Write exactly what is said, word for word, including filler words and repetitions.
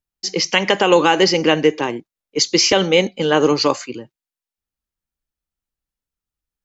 estan catalogades en gran detall, especialment en la drosòfila.